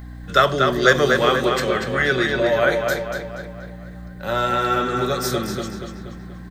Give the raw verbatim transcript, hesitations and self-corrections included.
double level one, which I really like. Um, we've got some